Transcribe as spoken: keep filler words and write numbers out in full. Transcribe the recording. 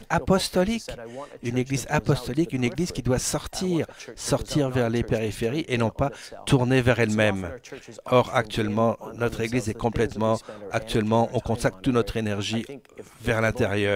apostolique, une église apostolique, une église qui doit sortir, sortir vers les périphéries et non pas tourner vers elle-même. Or, actuellement, notre église est complètement, actuellement, on consacre toute notre énergie vers l'intérieur.